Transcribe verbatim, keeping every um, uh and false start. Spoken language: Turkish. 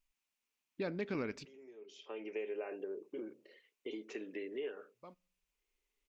Yani ne kadar etik? Bilmiyoruz hangi verilerle ü- eğitildiğini ya.